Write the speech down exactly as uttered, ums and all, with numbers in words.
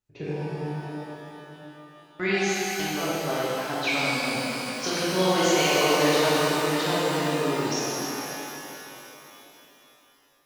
Greece in book life comes from the moon. So people always say, "Oh, there's no moon, there's no moon in movies."